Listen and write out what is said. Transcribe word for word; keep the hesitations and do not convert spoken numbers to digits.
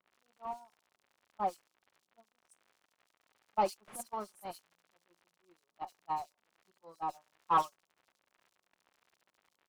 they don't, like, they'll just, like, the simplest things that they can do that, that people that are in power